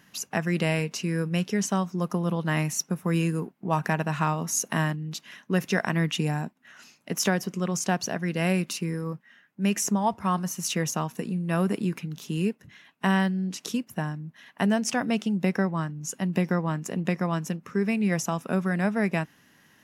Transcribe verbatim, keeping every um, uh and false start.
every day to make yourself look a little nice before you walk out of the house and lift your energy up. It starts with little steps every day to make small promises to yourself that you know that you can keep and keep them. And then start making bigger ones and bigger ones and bigger ones and proving to yourself over and over again